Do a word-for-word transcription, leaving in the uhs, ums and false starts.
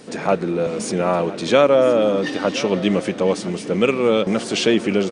اتحاد الصناعة والتجارة، اتحاد الشغل ديما في تواصل مستمر، نفس الشيء في لجنة